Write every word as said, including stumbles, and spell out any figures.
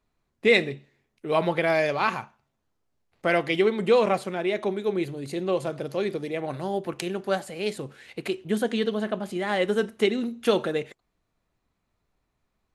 ¿Entiendes? Lo vamos a quedar de baja. Pero que yo, mismo- yo razonaría conmigo mismo diciendo, o sea, entre todos diríamos, no, porque él no puede hacer eso. Es que yo sé que yo tengo esa capacidad. Entonces sería un choque de,